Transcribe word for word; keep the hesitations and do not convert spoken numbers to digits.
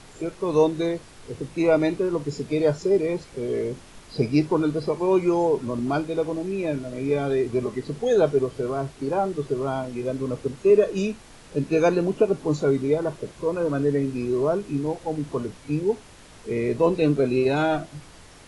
¿cierto? Donde efectivamente lo que se quiere hacer es eh, seguir con el desarrollo normal de la economía en la medida de, de lo que se pueda, pero se va estirando, se va llegando a una frontera, y entregarle mucha responsabilidad a las personas de manera individual y no como un colectivo, eh, donde en realidad